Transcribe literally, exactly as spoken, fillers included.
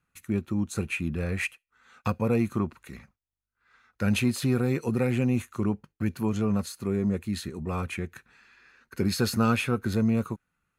květů crčí déšť a padají krupky. Tančící rej odražených krup vytvořil nad strojem jakýsi obláček, který se snášel k zemi jako